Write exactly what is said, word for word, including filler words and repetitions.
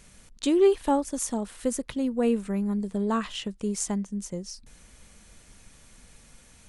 Julie felt herself physically wavering under the lash of these sentences.